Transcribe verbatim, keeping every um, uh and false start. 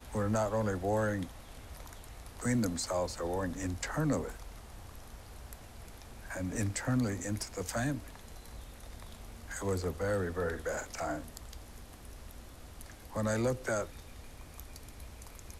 were not only warring between themselves, they're warring internally, and internally into the family. It was a very, very bad time. When I looked at